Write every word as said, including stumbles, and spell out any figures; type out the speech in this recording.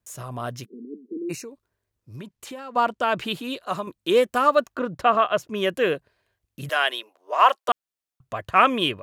सामाजिकमाध्यमेषु मिथ्यावार्ताभिः अहं एतावत् क्रुद्धः अस्मि यत् इदानीं वार्तां न पठाम्येव।